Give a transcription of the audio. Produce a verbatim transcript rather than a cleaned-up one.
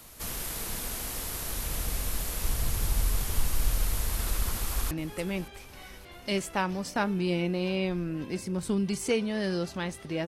Permanentemente. Estamos también, eh, hicimos un diseño de dos maestrías